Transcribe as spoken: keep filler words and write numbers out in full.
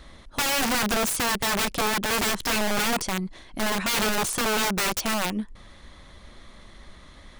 However, they say that we can be left on the mountain and are hiding somewhere by town.